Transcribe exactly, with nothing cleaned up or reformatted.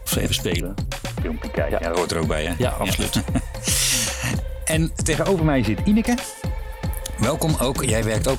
Even spelen. Filmpje kijken. Ja, ja, dat hoort er ook bij, hè? Ja, absoluut. Ja. En tegenover mij zit Ineke. Welkom ook. Jij werkt ook